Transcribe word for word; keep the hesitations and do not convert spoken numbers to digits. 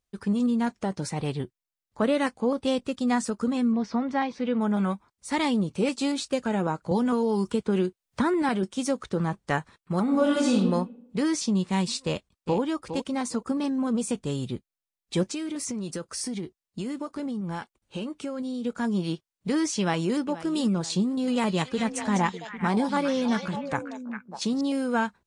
国になったとされる。これら肯定的な側面も存在するものの、サライに定住してからは功能を受け取る単なる貴族となったモンゴル人もルーシに対して暴力的な側面も見せている。ジョチウルスに属する遊牧民が辺境にいる限り、ルーシは遊牧民の侵入や略奪から免れ得なかった。侵入は